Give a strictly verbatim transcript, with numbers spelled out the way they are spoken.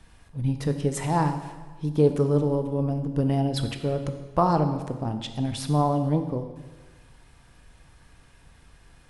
When he took his half, he gave the little old woman the bananas which grow at the bottom of the bunch and are small and wrinkled.